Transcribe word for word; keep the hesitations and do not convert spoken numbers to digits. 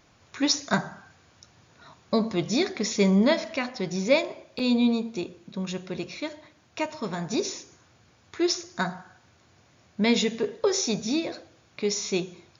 plus un. On peut dire que c'est neuf quartes dizaines et une unité. Donc je peux l'écrire quatre-vingt-dix plus un. Mais je peux aussi dire que c'est